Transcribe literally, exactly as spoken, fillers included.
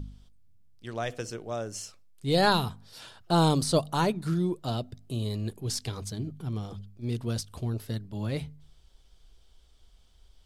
your life as it was. Yeah. Um, so I grew up in Wisconsin. I'm a Midwest corn-fed boy.